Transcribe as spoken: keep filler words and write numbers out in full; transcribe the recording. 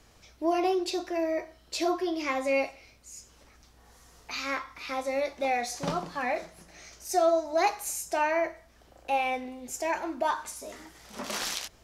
Warning: choker, choking hazard. Ha hazard. There are small parts. So let's start and start unboxing.